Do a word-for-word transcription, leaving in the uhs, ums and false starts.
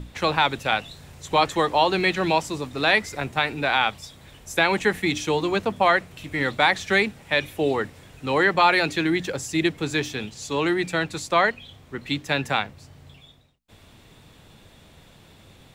Natural habitat. Squats work all the major muscles of the legs and tighten the abs. Stand with your feet shoulder width apart, keeping your back straight, head forward. Lower your body until you reach a seated position. Slowly return to start. Repeat ten times.